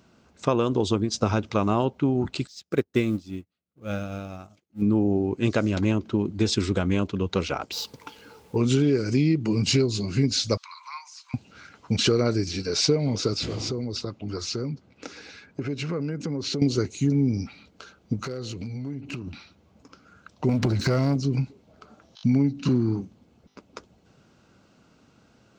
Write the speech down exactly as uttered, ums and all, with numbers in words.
falando aos ouvintes da Rádio Planalto o que se pretende uh, no encaminhamento desse julgamento, doutor Jabs. Bom dia, Ari. Bom dia aos ouvintes da Planalto, funcionário de direção, uma satisfação nós estar conversando. Efetivamente, nós estamos aqui num, num caso muito complicado, muito